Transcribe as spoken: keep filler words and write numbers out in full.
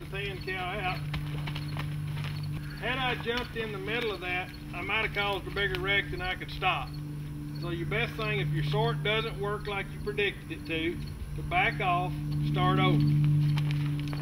Ten cow out. Had I jumped in the middle of that, I might have caused a bigger wreck than I could stop. So your best thing, if your sort doesn't work like you predicted it to, to back off, start over.